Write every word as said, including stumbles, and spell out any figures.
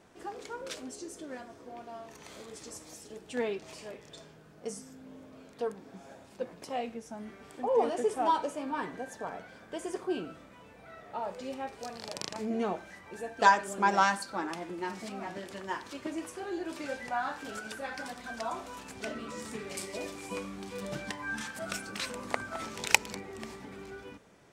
Come from? It was just around the corner. It was just sort of draped. draped. Is the the tag is on? Oh, this is top. Not the same one. That's why. This is a queen. Oh, do you have one in the packet? No. Is that the That's my last one. I have nothing oh. other than that. Because it's got a little bit of marking. Is that going to come off? Let me just see where it is.